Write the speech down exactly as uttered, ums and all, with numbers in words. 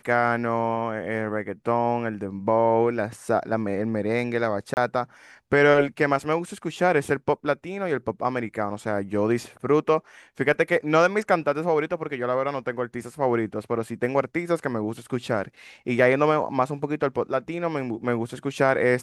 mexicano, el reggaetón, el dembow, la, sa- la me- el merengue, la bachata, pero el que más me gusta escuchar es el pop latino y el pop americano, o sea, yo disfruto, fíjate que no de mis cantantes favoritos porque yo la verdad no tengo artistas favoritos, pero sí tengo artistas que me gusta escuchar, y ya yéndome más un poquito al pop latino, me, me gusta escuchar